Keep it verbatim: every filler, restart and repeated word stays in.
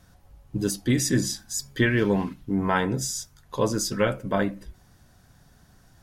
The species "Spirillum minus" causes rat bite.